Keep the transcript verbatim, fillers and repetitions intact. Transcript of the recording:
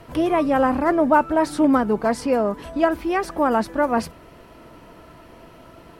que era i a les renovables suma educació i el fiasco a les proves